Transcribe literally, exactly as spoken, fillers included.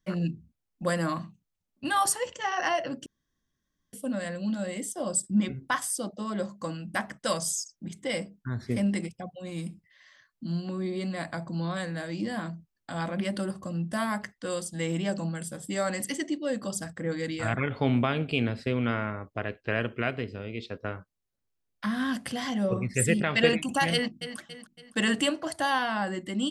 En- bueno, no, ¿sabés qué? Ah, ah, ¿qué teléfono de alguno de esos? Me paso todos los contactos, ¿viste? Ah, sí. Gente que está muy, muy bien a- acomodada en la vida. Agarraría todos los contactos, leería conversaciones, ese tipo de cosas creo que haría. Agarrar el home banking, hacer una para extraer plata y sabés que ya está. Ah, Porque claro, si haces sí, pero el que está, transferencia, el, el- pero el tiempo está detenido.